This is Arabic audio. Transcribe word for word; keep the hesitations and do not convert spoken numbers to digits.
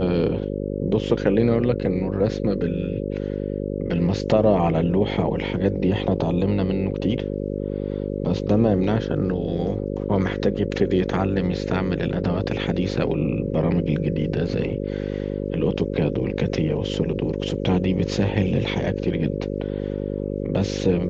أه، بص خليني اقول لك انه الرسم بال... بالمسطرة على اللوحة والحاجات دي احنا اتعلمنا منه كتير. بس ده ما يمنعش انه هو محتاج يبتدي يتعلم يستعمل الادوات الحديثة والبرامج الجديدة زي الاوتوكاد والكاتيا والسوليد ووركس وبتاع، دي بتسهل الحياة كتير جدا. بس